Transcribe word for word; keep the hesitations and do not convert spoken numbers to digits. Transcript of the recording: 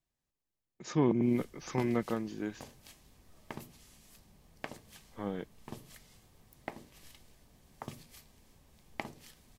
そんな、そんな感じです。はい。